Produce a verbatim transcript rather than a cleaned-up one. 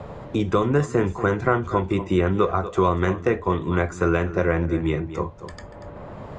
y donde se encuentran compitiendo actualmente con un excelente rendimiento.